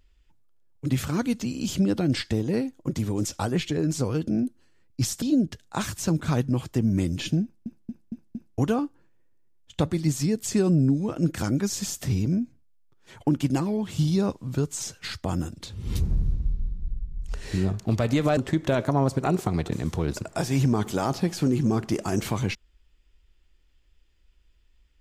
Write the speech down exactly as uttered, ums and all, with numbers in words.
Und die Frage, die ich mir dann stelle und die wir uns alle stellen sollten, ist, dient Achtsamkeit noch dem Menschen oder stabilisiert sie nur ein krankes System? Und genau hier wird's spannend. Ja. Und bei dir war ein Typ, da kann man was mit anfangen mit den Impulsen. Also ich mag Klartext und ich mag die einfache